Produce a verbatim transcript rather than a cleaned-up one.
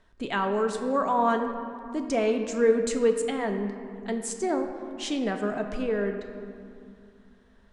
The hours wore on, the day drew to its end, and still she never appeared.